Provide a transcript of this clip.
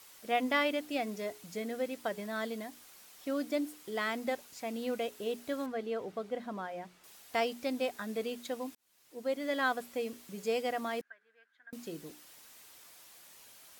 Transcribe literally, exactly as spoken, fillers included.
രണ്ടായിരത്തി അഞ്ച് ജനുവരി പതിനാലിന് ഹ്യൂജൻസ് ലാൻഡർ ശനിയുടെ ഏറ്റവും വലിയ ഉപഗ്രഹമായ ടൈറ്റൻ്റെ അന്തരീക്ഷവും ഉപരിതലാവസ്ഥയും വിജയകരമായി പര്യവേക്ഷണം ചെയ്തു.